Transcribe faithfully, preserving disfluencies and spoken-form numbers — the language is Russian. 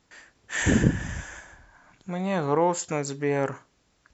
мне грустно сбер